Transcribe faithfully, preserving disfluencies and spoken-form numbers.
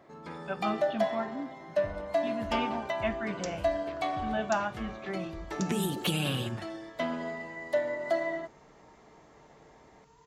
But most important, he was able every day to live out his dream. Be game.